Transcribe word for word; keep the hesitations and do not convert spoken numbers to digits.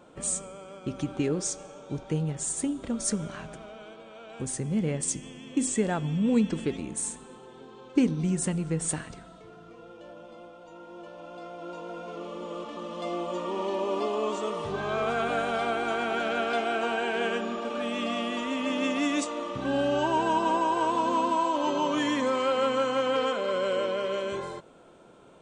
e que Deus o tenha sempre ao seu lado. Você merece e será muito feliz. Feliz aniversário!